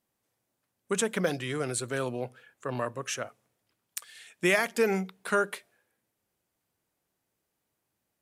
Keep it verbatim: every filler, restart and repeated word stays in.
which I commend to you and is available from our bookshop. The Acton Kirk